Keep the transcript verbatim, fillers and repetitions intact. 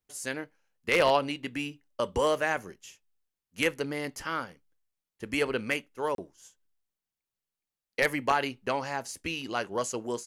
center, they all need to be above average. Give the man time to be able to make throws. Everybody don't have speed like Russell Wilson